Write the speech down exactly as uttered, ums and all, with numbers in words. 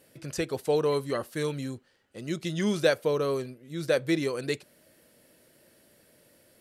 can take a photo of you or film you, and you can use that photo and use that video, and they can